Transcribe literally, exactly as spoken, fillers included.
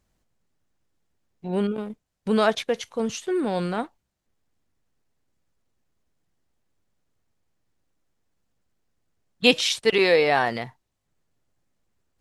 Bunu bunu açık açık konuştun mu onunla? Geçiştiriyor yani.